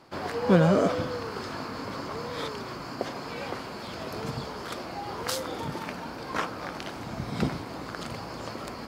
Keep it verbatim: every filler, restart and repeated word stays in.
Wala.